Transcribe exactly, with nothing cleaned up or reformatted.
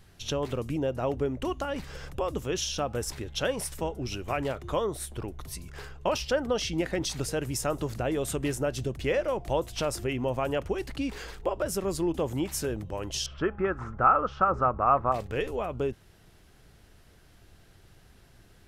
Jeszcze odrobinę dałbym tutaj, podwyższa bezpieczeństwo używania konstrukcji. Oszczędność i niechęć do serwisantów daje o sobie znać dopiero podczas wyjmowania płytki, bo bez rozlutownicy bądź szczypiec dalsza zabawa byłaby